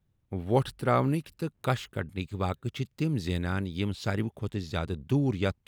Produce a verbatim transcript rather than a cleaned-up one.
وۄٹھ ترٛاونٕکۍ تہٕ کَش کڑنٕکۍ واقعہٕ چھِ تِم زینان یِم ساروِی کھۄتہٕ زِیٛادٕ دوٗر یا